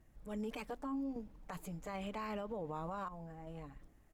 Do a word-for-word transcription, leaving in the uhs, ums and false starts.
วันนี้แกก็ต้องตัดสินใจให้ได้แล้วบอกว่าว่าเอาไงอ่ะ